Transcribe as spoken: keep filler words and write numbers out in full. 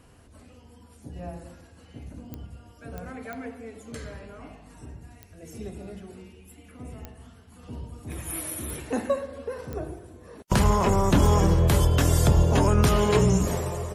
Ya. Perdona, ¿qué hambre tiene chula, no? Le sí, le tiene chula.